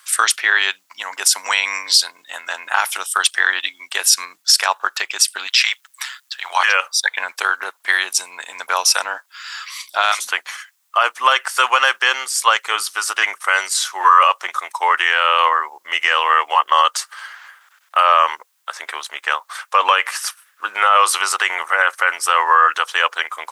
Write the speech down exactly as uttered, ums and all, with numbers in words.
first period, you know, get some wings, and, and then after the first period, you can get some scalper tickets really cheap. So you watch yeah. the second and third periods in the, in the Bell Center. Um, Interesting. I've like the when I've been like I was visiting friends who were up in Concordia or Miguel or whatnot. Um, I think it was Miguel, but like. I was visiting friends that were definitely up in Concordia.